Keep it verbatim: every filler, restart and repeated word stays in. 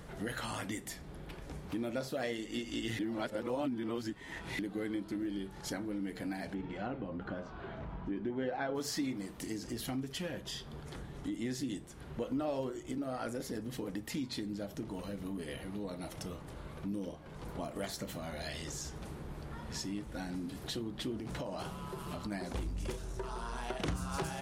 record it. You know, that's why he, he, I don't you know, really going into really say I'm going to make an I B D album, because the, the way I was seeing it is, is from the church. You, you see it. But now, you know, as I said before, the teachings have to go everywhere. Everyone have to know what Rastafari is. You see it? And through, through the power of Naya Bingi.